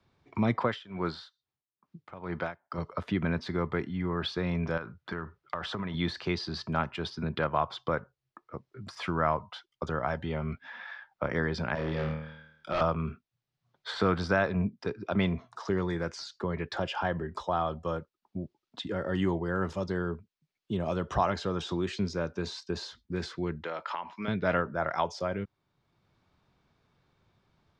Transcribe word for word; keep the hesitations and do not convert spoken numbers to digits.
My question was probably back a, a few minutes ago, but you were saying that there are so many use cases, not just in the DevOps, but uh, throughout other I B M uh, areas in I B M. Um, so does that, in, I mean, clearly that's going to touch hybrid cloud, but are you aware of other, you know, other products or other solutions that this this this would uh, complement that are that are outside of?